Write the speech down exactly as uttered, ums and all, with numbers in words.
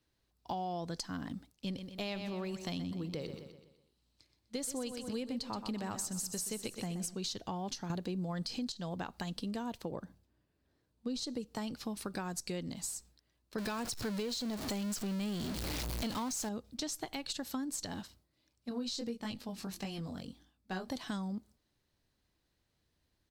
all the time in, in everything, everything we do. This, this week, week we've been talking about, about some specific things we should all try to be more intentional about thanking God for. We should be thankful for God's goodness, for God's provision of things we need, and also just the extra fun stuff. And we should be thankful for family, both at home